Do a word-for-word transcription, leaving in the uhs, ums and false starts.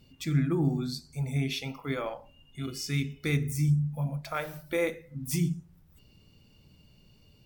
to lose in Haitian Creole. You will say pedi one more time. Pedi.